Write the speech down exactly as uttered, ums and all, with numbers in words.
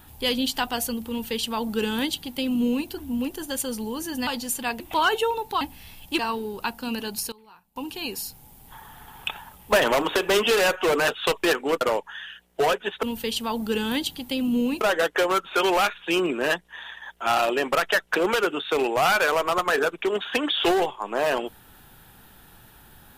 E a gente está passando por um festival grande, que tem muito, muitas dessas luzes, né? Pode estragar, pode ou não pode ir a câmera do celular. Como que é isso? Bem, vamos ser bem direto, né? Sua pergunta, não. Pode estar num festival grande que tem muito... Estragar a câmera do celular, sim, né? Ah, lembrar que a câmera do celular, ela nada mais é do que um sensor, né? Um